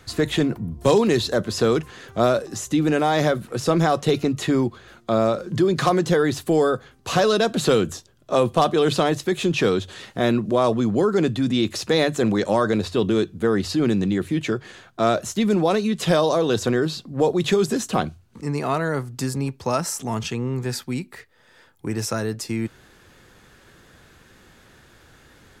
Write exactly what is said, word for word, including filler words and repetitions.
Fiction bonus episode. Uh, Stephen and I have somehow taken to uh, doing commentaries for pilot episodes of popular science fiction shows. And while we were going to do The Expanse, and we are going to still do it very soon in the near future, uh, Stephen, why don't you tell our listeners what we chose this time? In the honor of Disney Plus launching this week, we decided to